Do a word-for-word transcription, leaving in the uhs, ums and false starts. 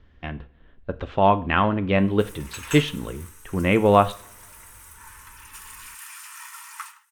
and that the fog now and again lifted sufficiently to enable us